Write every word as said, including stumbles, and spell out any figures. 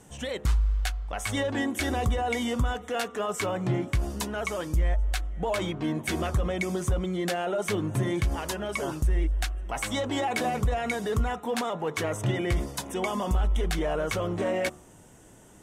Straight. Kwasi binti na gali makaka sonye. Na sonye. Boy binti makamenu msamnyina la sonte. Adena sonte. Kwasi bi adada na de nakoma bocha skele. Te wa mama ke bi ala songe.